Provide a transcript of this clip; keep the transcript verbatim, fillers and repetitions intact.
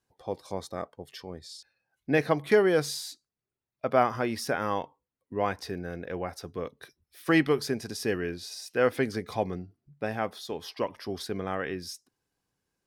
podcast app of choice. Nick, I'm curious about how you set out writing an Iwata book. Three books into the series, there are things in common. They have sort of structural similarities.